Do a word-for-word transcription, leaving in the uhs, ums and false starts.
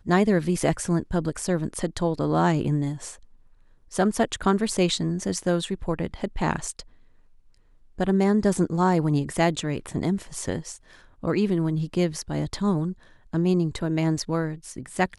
Neither of these excellent public servants had told a lie in this. Some such conversations as those reported had passed. But a man doesn't lie when he exaggerates an emphasis, or even when he gives by a tone a meaning to a man's words exactly